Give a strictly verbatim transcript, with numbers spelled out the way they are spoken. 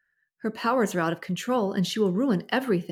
Her powers are out of control, and she will ruin everything.